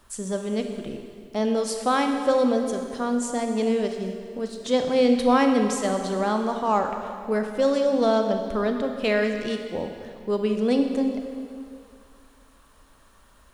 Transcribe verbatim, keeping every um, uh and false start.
of iniquity, and those fine filaments of consanguinity which gently entwine themselves around the heart, where filial love and parental care is equal, will be lengthened